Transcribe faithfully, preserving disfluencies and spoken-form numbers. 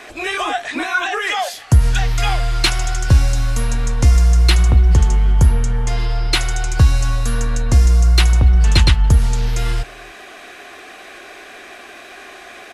New, now rich. Let's go.